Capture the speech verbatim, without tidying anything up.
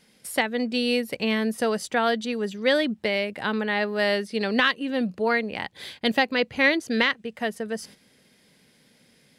seventies, and so astrology was really big um, when I was, you know, not even born yet. In fact, my parents met because of astrology.